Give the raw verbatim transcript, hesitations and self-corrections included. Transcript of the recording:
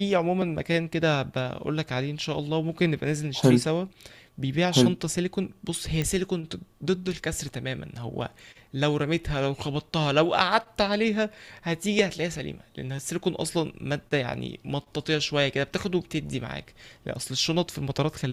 في عموما مكان كده بقول لك عليه ان شاء الله، وممكن نبقى ننزل نشتري حلو. سوا. بيبيع حلو. شنطة سيليكون. بص هي سيليكون ضد الكسر تماما. هو لو رميتها، لو خبطتها، لو قعدت عليها هتيجي هتلاقيها سليمة، لان السيليكون اصلا مادة يعني مطاطية شوية كده، بتاخد وبتدي معاك. لا اصل الشنط في المطارات خلي